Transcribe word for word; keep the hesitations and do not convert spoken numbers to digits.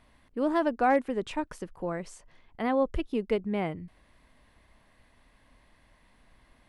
You will have a guard for the trucks, of course, and I will pick you good men.